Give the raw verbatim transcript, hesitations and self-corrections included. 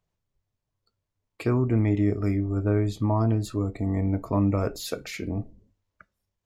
Killed immediately were those miners working in the Klondike section.